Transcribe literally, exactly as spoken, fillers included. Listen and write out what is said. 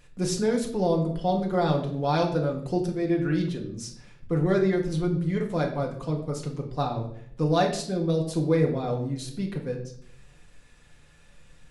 The snows belong upon the ground in wild and uncultivated regions, but where the earth has been beautified by the conquest of the plough, the light snow melts away while you speak of it.